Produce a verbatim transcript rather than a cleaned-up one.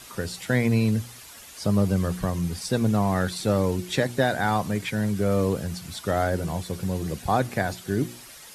Chris Training. Some of them are from the seminar. So check that out. Make sure and go and subscribe, and also come over to the podcast group